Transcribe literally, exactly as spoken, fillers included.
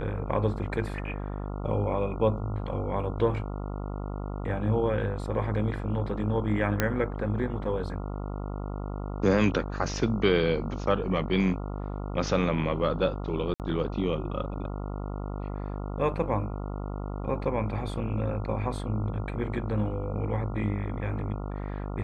عضلة الكتف أو على البطن أو على الظهر. يعني هو صراحة جميل في النقطة دي، إن هو بي يعني بيعمل لك تمرين متوازن. فهمتك. حسيت ب- بفرق ما بين مثلا لما بدأت ولغاية دلوقتي ولا لا؟ اه طبعا، اه طبعا تحسن تحسن كبير جدا، والواحد بي يعني